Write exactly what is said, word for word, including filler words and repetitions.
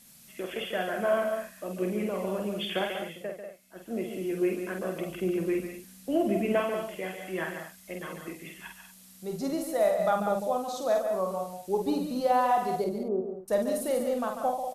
official na baboni na ho ni instruction say asumesi yewe and auditing yewe who bibi na otiasia e na obebisa me jidi se bambofo no so e kro no obi bia de de ni se me se me makọ